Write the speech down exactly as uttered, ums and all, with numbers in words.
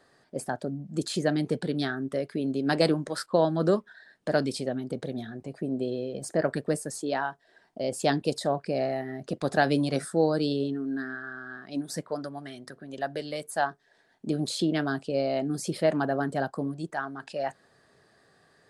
è stato decisamente premiante, quindi magari un po' scomodo, però decisamente premiante. Quindi spero che questo sia, eh, sia anche ciò che, che potrà venire fuori in, una, in un secondo momento, quindi la bellezza di un cinema che non si ferma davanti alla comodità, ma che